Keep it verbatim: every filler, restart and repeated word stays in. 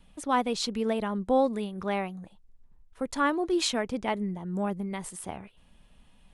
is why they should be laid on boldly and glaringly, for time will be sure to deaden them more than necessary.